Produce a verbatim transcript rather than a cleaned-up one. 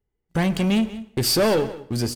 Pranking me? If so, it was a